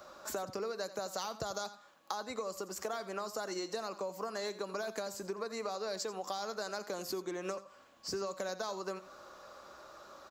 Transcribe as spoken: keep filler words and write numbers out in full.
saarto la wadaagta asxaabtaada adigoo subscribe inoo saariyo channelka oo furan ee gambalaalka si durbadii baad u heshay muuqaaladan halkan soo gelino sidoo kale daawada